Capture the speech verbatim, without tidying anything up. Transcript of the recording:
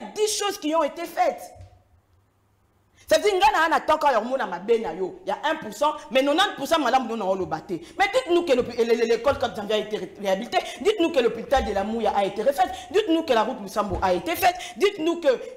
dix choses qui ont été faites. Ça veut dire qu'il y a un pour cent, mais quatre-vingt-dix pour cent madame nous le batté. Mais dites-nous que l'école quand a été réhabilitée, dites-nous que l'hôpital de la Mouya a été refait, dites-nous que la route Moussambo a été faite, dites-nous que